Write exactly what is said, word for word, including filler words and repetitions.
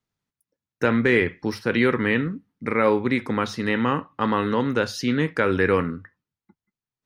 També, posteriorment, reobrí com a cinema amb el nom de Cine Calderón.